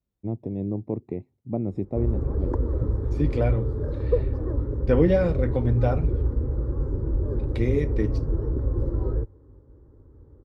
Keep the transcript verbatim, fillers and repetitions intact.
no teniendo un porqué. Bueno, sí está bien hecho, vaya. Sí, claro. Te voy a recomendar que te